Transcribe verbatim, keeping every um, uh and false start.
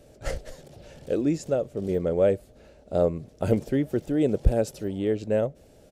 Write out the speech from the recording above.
At least not for me and my wife. Um, I'm three for three in the past three years now.